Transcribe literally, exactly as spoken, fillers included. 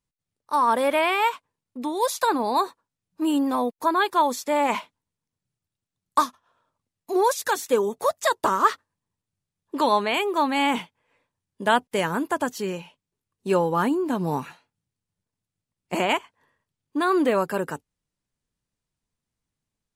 あれれ？どうしたの？みんなおっかない顔して。あ、もしかして怒っちゃった？ごめんごめん。だってあんたたち弱いんだもん。え？なんでわかるか